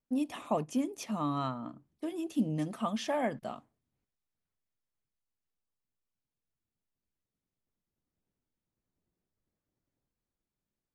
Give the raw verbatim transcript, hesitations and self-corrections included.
你好坚强啊，就是你挺能扛事儿的。